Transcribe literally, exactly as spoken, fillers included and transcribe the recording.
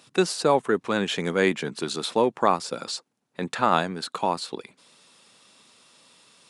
This self-replenishing of agents is a slow process, and time is costly.